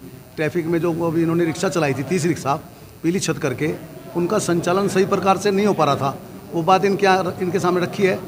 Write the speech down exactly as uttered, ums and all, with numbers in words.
Traffic में जो अभी इन्होंने रिक्शा चलाई थी, तीस रिक्शा पीली छत करके, उनका संचालन सही प्रकार से नहीं हो पा रहा था। वो बात इनके इनके सामने रखी है।